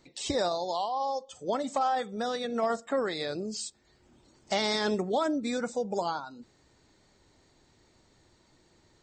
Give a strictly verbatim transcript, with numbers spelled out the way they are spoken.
kill all twenty-five million North Koreans and one beautiful blonde.